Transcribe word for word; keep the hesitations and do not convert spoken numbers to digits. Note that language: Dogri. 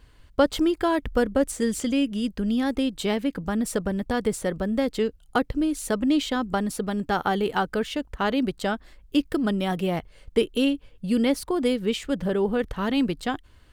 पच्छमी घाट परबत सिलसले गी दुनिया दे जैविक बन्न सबन्नता दे सरबंधै च अठमें सभनें शा बन्न सबन्नता आह्‌ले आकर्शक थाह्‌रें बिच्चा इक मन्नेआ गेआ ऐ ते एह् यूनेस्को दे विश्व धरोह्र थाह्‌रें बिच्चा